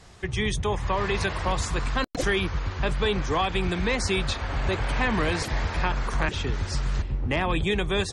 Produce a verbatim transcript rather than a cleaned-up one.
Reduced authorities across the country have been driving the message that cameras cut crashes. Now a university